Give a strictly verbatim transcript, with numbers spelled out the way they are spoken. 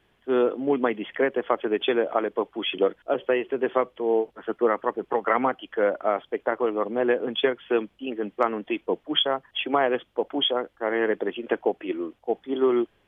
mult mai discrete față de cele ale păpușilor. Asta este, de fapt, o trăsătură aproape programatică a spectacolelor mele. Încerc să împing în planul întâi păpușa și mai ales păpușa care reprezintă copilul. Copilul